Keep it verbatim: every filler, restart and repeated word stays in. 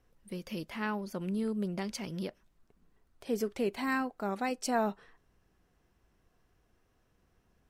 về thể thao giống như mình đang trải nghiệm. Thể dục thể thao có vai trò